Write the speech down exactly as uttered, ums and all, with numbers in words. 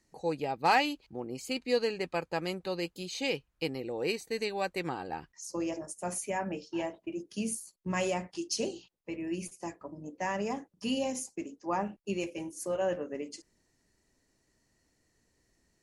Coyabay, municipio del departamento de Quiché, en el oeste de Guatemala. Soy Anastasia Mejía Tiriquis, Maya Quiché, periodista comunitaria, guía espiritual y defensora de los derechos.